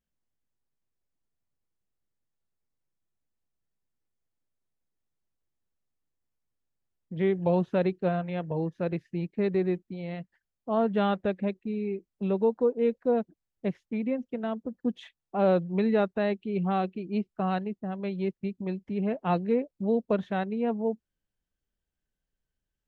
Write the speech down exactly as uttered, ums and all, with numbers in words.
जी, बहुत सारी कहानियां बहुत सारी सीखें दे देती हैं। और जहाँ तक है कि लोगों को एक एक्सपीरियंस के नाम पे कुछ अ, मिल जाता है कि हाँ, कि इस कहानी से हमें ये सीख मिलती है, आगे वो परेशानी या वो